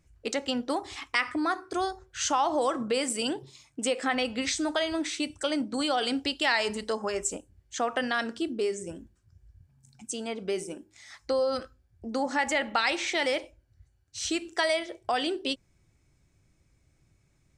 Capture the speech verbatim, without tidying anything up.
এটা কিন্তু একমাত্র শহর বেজিং যেখানে গ্রীষ্মকালীন এবং শীতকালীন দুই অলিম্পিকে আয়োজিত হয়েছে। শহরটার নাম কি? বেজিং, চীনের বেজিং। তো দু হাজার বাইশ সালের শীতকালের অলিম্পিক